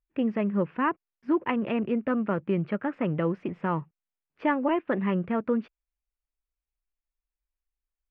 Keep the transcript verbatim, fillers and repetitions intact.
kinh doanh hợp pháp, giúp anh em yên tâm vào tiền cho các sảnh đấu xịn sò. Trang web vận hành theo tôn